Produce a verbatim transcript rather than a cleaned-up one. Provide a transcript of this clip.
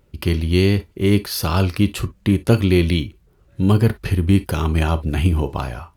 کے لیے ایک سال کی چھٹی تک لے لی مگر پھر بھی کامیاب نہیں ہو پایا۔